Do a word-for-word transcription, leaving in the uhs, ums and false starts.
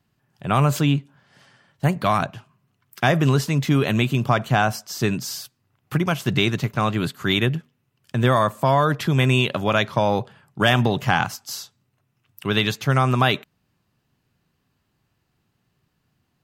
And honestly, thank God. I've been listening to and making podcasts since pretty much the day the technology was created, and there are far too many of what I call ramble casts, where they just turn on the mic